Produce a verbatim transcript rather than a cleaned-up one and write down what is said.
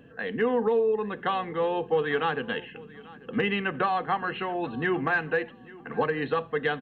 A new role in the Congo for the United Nations. The meaning of Dag Hammarskjöld's new mandate and what he's up against.